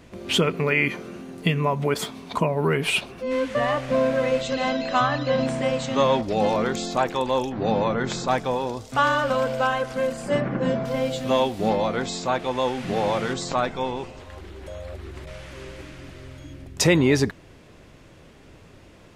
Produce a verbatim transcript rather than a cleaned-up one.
certainly in love with coral reefs. Evaporation and condensation. The water cycle, the water cycle. Followed by precipitation. The water cycle, the water cycle. Ten years ago.